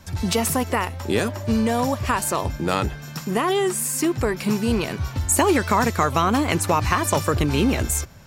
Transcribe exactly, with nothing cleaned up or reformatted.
Just like that. Yeah. No hassle. None. That is super convenient. Sell your car to Carvana and swap hassle for convenience.